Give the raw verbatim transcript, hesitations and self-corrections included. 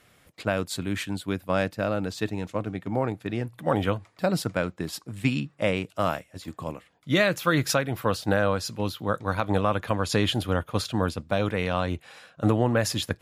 cloud solutions with Viatel and is sitting in front of me. Good morning, Finian. Good morning, Joe. Tell us about this V A I, as you call it. Yeah, it's very exciting for us now. I suppose we're, we're having a lot of conversations with our customers about A I, and the one message that